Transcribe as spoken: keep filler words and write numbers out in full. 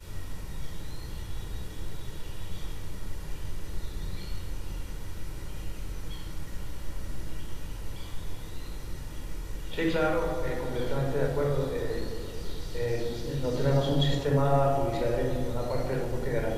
Sí, claro, eh, completamente de acuerdo. Eh, eh, no tenemos un sistema judicial en ninguna parte del mundo que garantice